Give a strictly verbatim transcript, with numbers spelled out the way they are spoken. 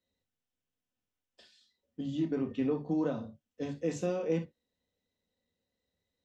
Oye, pero qué locura. Es- Eso es